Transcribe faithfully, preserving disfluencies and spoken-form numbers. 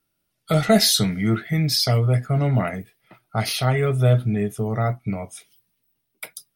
Y rheswm yw'r hinsawdd economaidd a llai o ddefnydd o'r adnodd.